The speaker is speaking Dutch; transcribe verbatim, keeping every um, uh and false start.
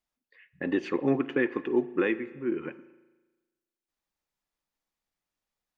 En dit zal ongetwijfeld ook blijven gebeuren.